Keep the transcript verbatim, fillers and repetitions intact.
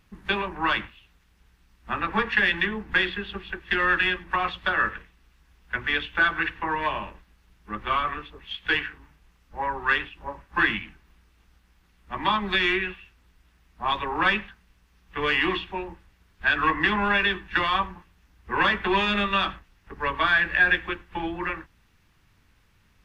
Bill of Rights, under which a new basis of security and prosperity can be established for all, regardless of station or race or creed. Among these are the right to a useful and remunerative job, the right to earn enough to provide adequate food and